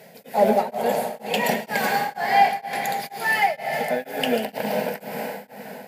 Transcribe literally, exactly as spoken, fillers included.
All the boxes.